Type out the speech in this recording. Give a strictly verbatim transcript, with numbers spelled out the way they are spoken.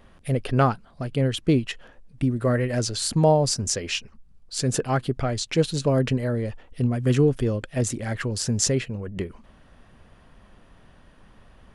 and it cannot, like inner speech, be regarded as a small sensation, since it occupies just as large an area in my visual field as the actual sensation would do.